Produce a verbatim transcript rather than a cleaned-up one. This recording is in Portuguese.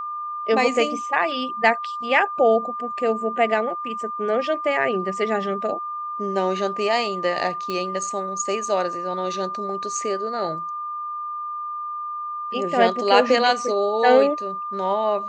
Eu vou Mas ter que em... sair daqui a pouco porque eu vou pegar uma pizza. Não jantei ainda. Você já jantou? não jantei ainda. Aqui ainda são seis horas, então eu não janto muito cedo, não. Eu Então, é janto porque lá o Júlio pelas foi tão oito, nove.